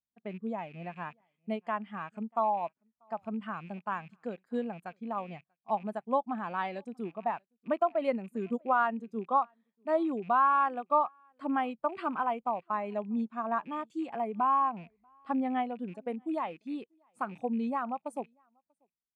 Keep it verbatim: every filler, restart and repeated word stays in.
เป็นผู้ใหญ่นี่แหละค่ะในการหาคำตอบกับคำถามต่างๆที่เกิดขึ้นหลังจากที่เราเนี่ยออกมาจากโลกมหาลัยแล้วจู่ๆก็แบบไม่ต้องไปเรียนหนังสือทุกวันจู่ๆก็ได้อยู่บ้านแล้วก็ทำไมต้องทำอะไรต่อไปเรามีภาระหน้าที่อะไรบ้างทำยังไงเราถึงจะเป็นผู้ใหญ่ที่สังคมนิยามว่าประสบ